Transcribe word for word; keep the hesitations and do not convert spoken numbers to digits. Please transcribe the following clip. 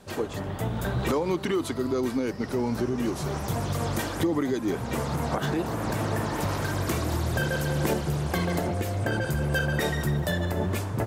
Хочет. Да он утрется, когда узнает, на кого он зарубился. Кто бригадир? Пошли.